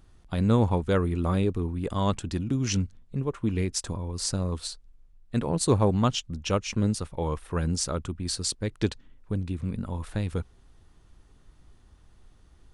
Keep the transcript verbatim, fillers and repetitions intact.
I know how very liable we are to delusion in what relates to ourselves, and also how much the judgments of our friends are to be suspected when given in our favor.